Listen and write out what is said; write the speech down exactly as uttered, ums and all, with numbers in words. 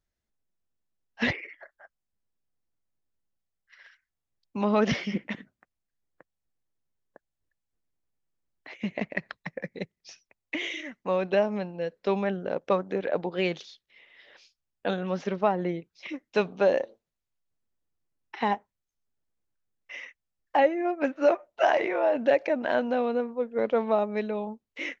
ما هو ده. ما هو ده من توم الباودر ابو غالي المصروف عليه. طب. ها. ايوه بالظبط، ايوه ده كان انا وانا بجرب اعمله.